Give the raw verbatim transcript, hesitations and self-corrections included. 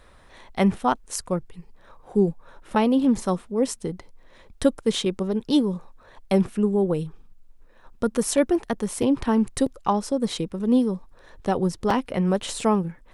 and fought the scorpion, who, finding himself worsted, took the shape of an eagle and flew away. But the serpent at the same time took also the shape of an eagle, that was black and much stronger,